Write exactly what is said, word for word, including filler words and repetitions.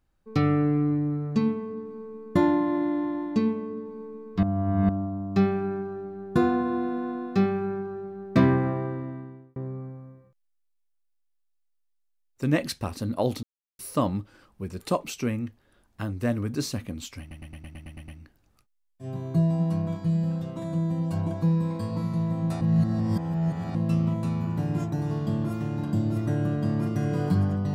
The next pattern alternates the thumb with the top string and then with the second string.